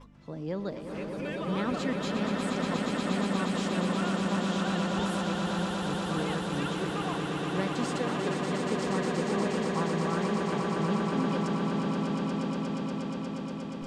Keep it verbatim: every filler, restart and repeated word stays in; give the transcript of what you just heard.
Play a lick. Now's your chance to help the Panama Show. Register for the fifty card giveaway online at Minton Guitar.